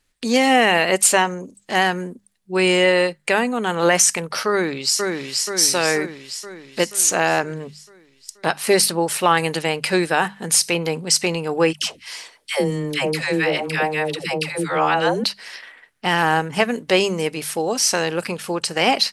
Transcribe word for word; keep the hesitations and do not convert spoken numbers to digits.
Yeah, it's um um we're going on an Alaskan cruise. So it's um but first of all flying into Vancouver and spending we're spending a week in Vancouver and going over to Vancouver Island. Um, haven't been there before, so looking forward to that.